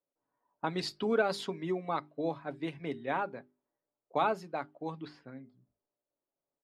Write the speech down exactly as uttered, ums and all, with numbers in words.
A mistura assumiu uma cor avermelhada, quase da cor do sangue.